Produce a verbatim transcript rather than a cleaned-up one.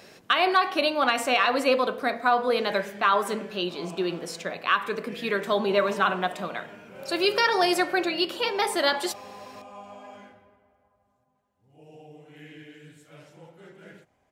I am not kidding when I say I was able to print probably another thousand pages doing this trick after the computer told me there was not enough toner. So if you've got a laser printer, you can't mess it up, just